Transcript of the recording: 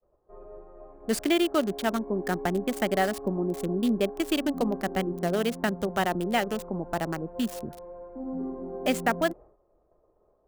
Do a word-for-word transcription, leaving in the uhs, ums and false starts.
Los clérigos luchaban con campanillas sagradas comunes en Linder que sirven como catalizadores tanto para milagros como para maleficios. Esta puede